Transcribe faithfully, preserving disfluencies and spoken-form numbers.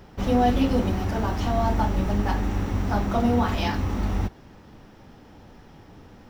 พี่ว่าที่อื่นยังไงก็รับแค่ว่าตอนนี้มันแบบเราก็ไม่ไหวอ่ะ